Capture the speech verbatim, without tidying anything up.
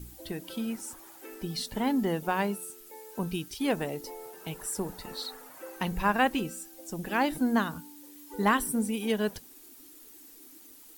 Türkis, die Strände weiß und die Tierwelt exotisch. Ein Paradies zum Greifen nah. Lassen Sie Ihre